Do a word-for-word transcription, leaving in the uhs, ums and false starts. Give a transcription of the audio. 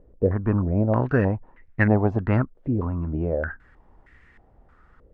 There had been rain all day, and there was a damp feeling in the air.